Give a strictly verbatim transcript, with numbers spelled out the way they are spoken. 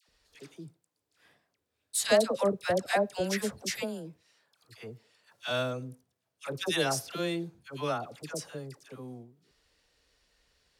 Co je to Orpet a jak pomůže v učení? Okay. Um, Orpet je nástroj, webová aplikace, kterou